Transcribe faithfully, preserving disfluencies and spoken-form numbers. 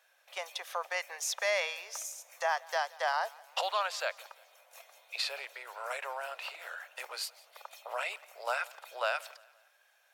into forbidden space, dot, dot, dot. Hold on a sec. He said he'd be right around here. It was right, left, left.